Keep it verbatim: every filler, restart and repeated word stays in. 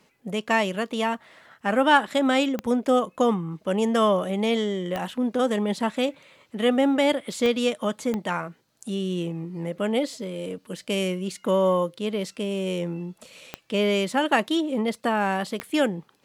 dkirratia arroba gmail punto com, poniendo en el asunto del mensaje Remember Serie ochenta. Y me pones eh, pues qué disco quieres que, que salga aquí en esta sección.